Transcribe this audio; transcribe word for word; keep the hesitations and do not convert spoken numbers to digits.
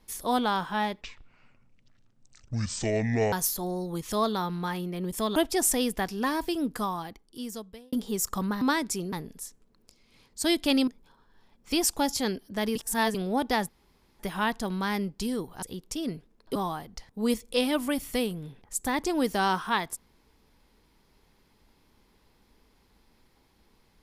with all our heart, with all our soul, with all our mind, and with all our... Scripture says that loving God is obeying his commands. So you can imagine this question that is asking, what does the heart of man do? eighteen. God with everything, starting with our hearts.